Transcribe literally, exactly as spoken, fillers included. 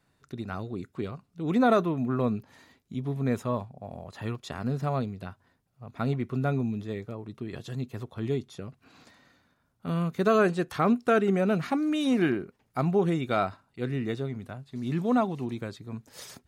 들이 나오고 있고요. 우리나라도 물론 이 부분에서 어, 자유롭지 않은 상황입니다. 어, 방위비 분담금 문제가 우리도 여전히 계속 걸려 있죠. 어, 게다가 이제 다음 달이면은 한미일 안보 회의가 열릴 예정입니다. 지금 일본하고도 우리가 지금